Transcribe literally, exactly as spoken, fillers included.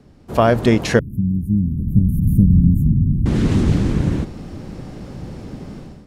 Five-day trip.